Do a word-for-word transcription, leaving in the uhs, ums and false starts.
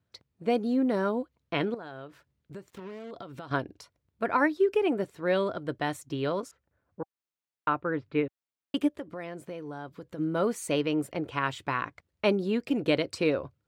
then you know and love the thrill of the hunt. But are you getting the thrill of the best deals? Shoppers do. They get the brands they love with the most savings and cash back, and you can get it too.